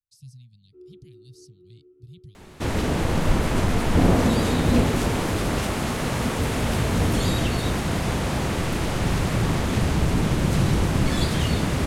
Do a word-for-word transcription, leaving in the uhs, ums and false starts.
This doesn't even like. He probably lifts some weight, but he probably.